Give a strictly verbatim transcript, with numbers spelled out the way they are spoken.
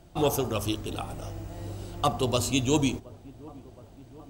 वफ़िल रफ़ीक़िल आला। अब तो बस ये जो भी